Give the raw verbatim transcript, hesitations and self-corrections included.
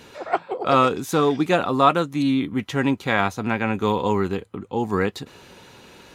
Uh, so we got a lot of the returning cast. I'm not going to go over the over it.